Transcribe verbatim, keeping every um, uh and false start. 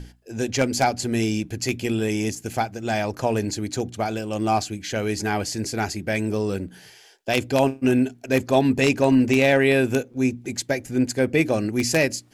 that jumps out to me particularly is the fact that La'el Collins, who we talked about a little on last week's show, is now a Cincinnati Bengal, and they've gone and they've gone big on the area that we expected them to go big on. We said